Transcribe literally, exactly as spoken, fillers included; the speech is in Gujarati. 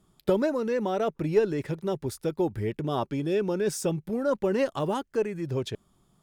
તમે મને મારા પ્રિય લેખકના પુસ્તકો ભેટમાં આપીને મને સંપૂર્ણપણે અવાક કરી દીધો છે!